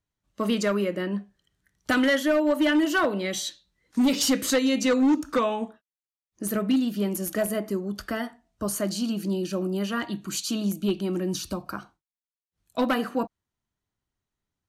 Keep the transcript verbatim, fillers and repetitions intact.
powiedział jeden. Tam leży ołowiany żołnierz. Niech się przejedzie łódką. Zrobili więc z gazety łódkę, posadzili w niej żołnierza i puścili z biegiem rynsztoka. Obaj chłopcy